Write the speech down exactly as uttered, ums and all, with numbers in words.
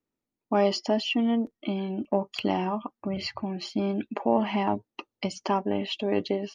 While stationed in Eau Claire, Wisconsin, Paul helped establish Regis.